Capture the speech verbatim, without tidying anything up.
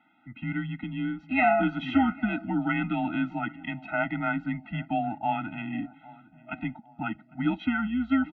computer you can use. Yeah. There's a short bit where Randall is like antagonizing people on a, I think like wheelchair user